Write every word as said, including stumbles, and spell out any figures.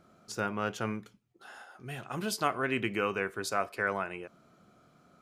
that much. I'm, man, I'm just not ready to go there for South Carolina yet.